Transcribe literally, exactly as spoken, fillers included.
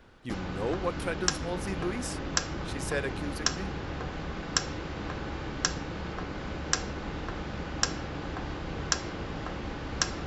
You know what threatens Halsey, Louise? She said accusingly.